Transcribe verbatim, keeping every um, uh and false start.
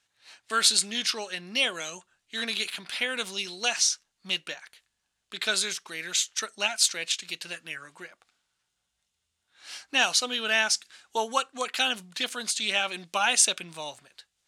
versus neutral and narrow, you're going to get comparatively less mid-back because there's greater st- lat stretch to get to that narrow grip. Now, somebody would ask, well, what, what kind of difference do you have in bicep involvement?